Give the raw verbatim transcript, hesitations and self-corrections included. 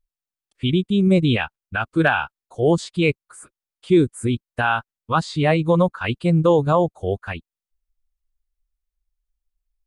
フィリピンメディア、ラプラー、公式 X、旧 Twitter は試合後の会見動画を公開。